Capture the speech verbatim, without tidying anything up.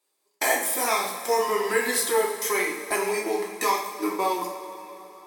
And fast from a minister of trade, and we will be talking about